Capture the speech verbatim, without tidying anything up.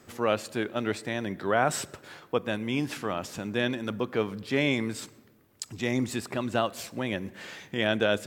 for us to understand and grasp what that means for us. And then in the book of James, James just comes out swinging, and uh,